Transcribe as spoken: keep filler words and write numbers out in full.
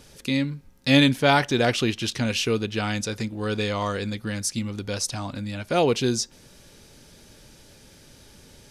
game. And in fact, it actually just kind of showed the Giants, I think, where they are in the grand scheme of the best talent in the N F L, which is